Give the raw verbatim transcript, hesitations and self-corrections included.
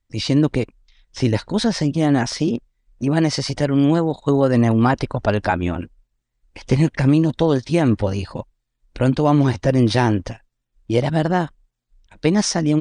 diciendo que si las cosas seguían así, iba a necesitar un nuevo juego de neumáticos para el camión. Esté en el camino todo el tiempo, dijo. Pronto vamos a estar en llanta. Y era verdad. Apenas salía